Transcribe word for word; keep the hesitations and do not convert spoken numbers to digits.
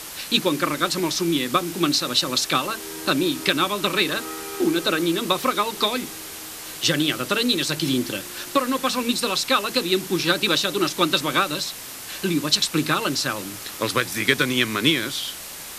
I quan carregats amb el somier vam començar a baixar l'escala, a mi, que anava al darrere, una taranyina em va fregar el coll. Ja n'hi ha de taranyines aquí dintre, però no pas al mig de l'escala, que havien pujat i baixat unes quantes vegades. Li ho vaig explicar a l'Anselm. Els vaig dir que tenien manies.